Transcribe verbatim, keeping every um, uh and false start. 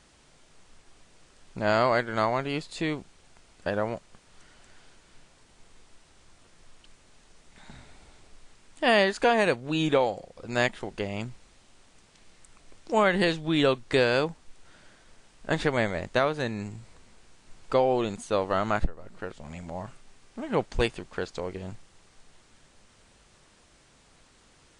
No, I do not want to use two. I don't. Hey, this guy had a Weedle in the actual game. Where'd his Weedle go? Actually, wait a minute. That was in Gold and Silver. I'm not sure about Crystal anymore. I'm gonna go play through Crystal again.